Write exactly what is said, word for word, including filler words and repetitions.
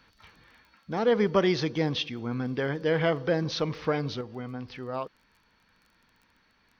Not everybody's against you, women. There, there have been some friends of women throughout